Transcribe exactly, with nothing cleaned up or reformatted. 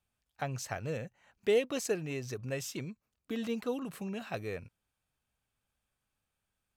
आं सानो बे बोसोरनि जोबनायसिम बिल्डिंखौ लुफुंनो हागोन।